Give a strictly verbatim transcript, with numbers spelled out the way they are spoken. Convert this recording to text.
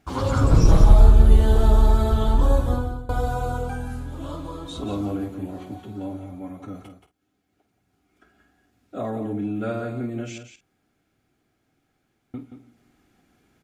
السلام عليكم ورحمة الله وبركاته. أعوذ بالله من الشيطان